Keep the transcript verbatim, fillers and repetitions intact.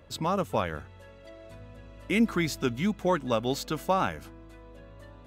modifier. Increase the viewport levels to five.